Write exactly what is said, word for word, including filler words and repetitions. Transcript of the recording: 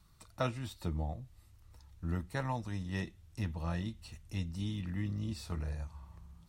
Ajustement: le calendrier hébraïque est dit lunisolaire.